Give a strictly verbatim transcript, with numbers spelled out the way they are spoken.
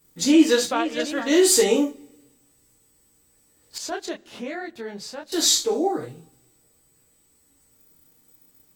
Jesus, by introducing such a character and such a story